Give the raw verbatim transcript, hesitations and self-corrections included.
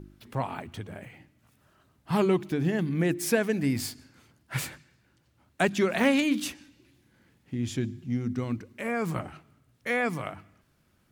pride today. I looked at him, mid-seventies. At your age? He said, you don't ever, ever